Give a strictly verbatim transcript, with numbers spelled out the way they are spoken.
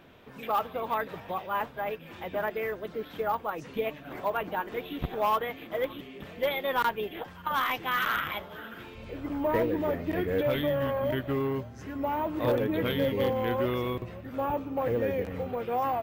She robbed so hard in the butt last night, and then I made her lick this shit off my dick. Oh my god, and then she swallowed it, and then she spit it on me. Oh my god! Your mom's my dick, nigga! Your mom's my dick, nigga! Your mom's my dick, oh my god!